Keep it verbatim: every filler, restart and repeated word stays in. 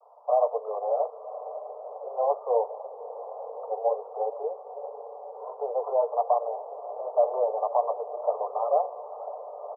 πάρα πολύ ωραία. Είναι όσο το μόλις πρέπει. Δεν χρειάζεται να πάμε στην Ιταλία για να πάμε να φέρουμε καρμπονάρα.